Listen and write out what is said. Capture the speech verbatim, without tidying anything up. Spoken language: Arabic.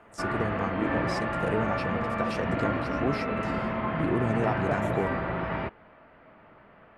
بس كده هم عاملينه، بس انت تقريبا عشان ما تفتحش قد كده ما تشوفوش. بيقولوا هنلعب يا جدعان كورة.